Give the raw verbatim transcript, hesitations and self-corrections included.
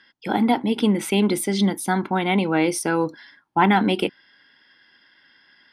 You'll end up making the same decision at some point anyway, so why not make it